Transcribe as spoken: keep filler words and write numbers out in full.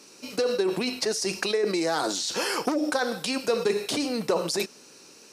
give them the riches he claims he has? Who can give them the kingdoms he